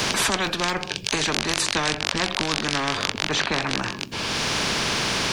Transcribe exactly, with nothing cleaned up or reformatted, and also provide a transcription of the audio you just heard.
Fan it doarp is op dit stuit net goed genôch beskerme.